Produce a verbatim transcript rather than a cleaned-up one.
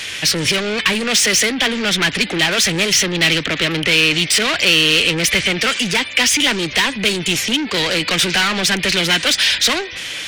Asunción, hay unos sesenta alumnos matriculados en el seminario propiamente dicho, eh, en este centro, y ya casi la mitad, veinticinco, eh, consultábamos antes los datos, son